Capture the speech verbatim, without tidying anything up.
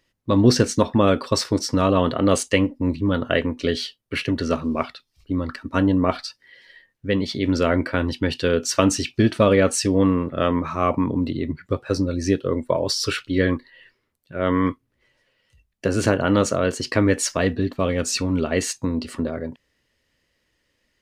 man muss jetzt nochmal crossfunktionaler und anders denken, wie man eigentlich bestimmte Sachen macht, wie man Kampagnen macht. Wenn ich eben sagen kann, ich möchte zwanzig Bildvariationen ähm, haben, um die eben hyperpersonalisiert irgendwo auszuspielen. Ähm, das ist halt anders, als ich kann mir zwei Bildvariationen leisten, die von der Agentur